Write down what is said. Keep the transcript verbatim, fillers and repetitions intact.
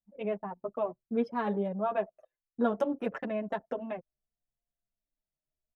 เอกสารประกอบวิชาเรียนว่าแบบเราต้องเก็บคะแนนจากตรงไหน